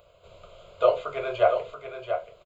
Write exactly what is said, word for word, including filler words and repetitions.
Don't forget a jacket. Don't forget a jacket.